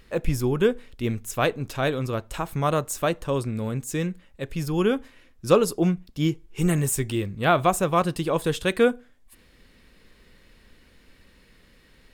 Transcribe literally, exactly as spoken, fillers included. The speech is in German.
Episode, dem zweiten Teil unserer Tough Mudder zwanzig neunzehn Episode, soll es um die Hindernisse gehen. Ja, was erwartet dich auf der Strecke?